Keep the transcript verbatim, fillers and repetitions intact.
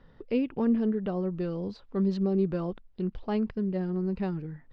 Eight one hundred dollar bills from his money belt and planked them down on the counter.